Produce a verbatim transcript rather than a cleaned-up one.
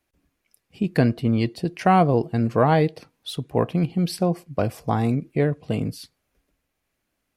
He continued to travel and write, supporting himself by flying airplanes.